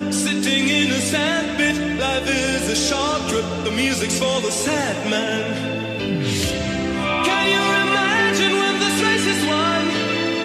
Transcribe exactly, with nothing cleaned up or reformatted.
Sitting in a sandpit, life is a short trip, the music's for the sad man. Can you imagine when this race is won?